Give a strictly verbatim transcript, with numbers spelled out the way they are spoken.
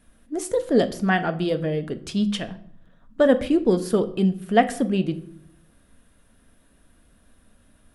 Mister Phillips might not be a very good teacher, but a pupil so inflexibly de-